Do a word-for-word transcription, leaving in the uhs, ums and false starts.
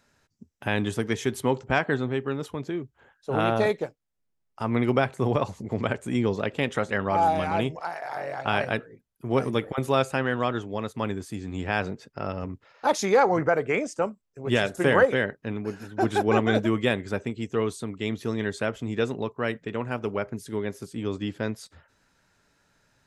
And just like they should smoke the Packers on paper in this one too. So who are you uh, taking? I'm going to go back to the well. I'm going back to the Eagles. I can't trust Aaron Rodgers with my money. I, I, I, I, I, I what I like when's the last time Aaron Rodgers won us money this season? He hasn't. Um, Actually, yeah, well, we bet against him. Which yeah, has been fair, great. fair, and which, which is what I'm going to do again because I think he throws some game-stealing interception. He doesn't look right. They don't have the weapons to go against this Eagles defense.